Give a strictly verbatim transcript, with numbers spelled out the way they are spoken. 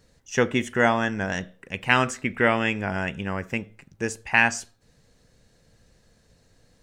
show keeps growing, uh, accounts keep growing. Uh, you know, I think this past